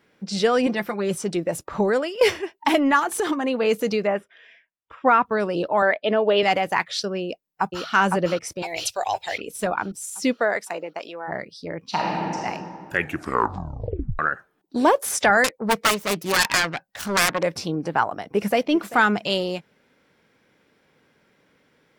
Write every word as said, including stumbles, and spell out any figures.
jillion different ways to do this poorly and not so many ways to do this properly or in a way that is actually a positive experience for all parties. So I'm super excited that you are here chatting today. Thank you for having me. Let's start with this idea of collaborative team development, because I think from a